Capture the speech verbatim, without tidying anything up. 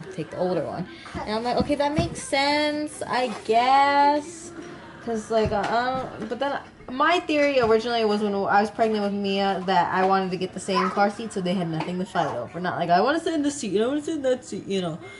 take the older one. And I'm like, okay, that makes sense, I guess. Because, like, I don't, but then my theory originally was when I was pregnant with Mia that I wanted to get the same car seat so they had nothing to fight over. Not like, I want to sit in this seat, I want to sit in that seat, you know.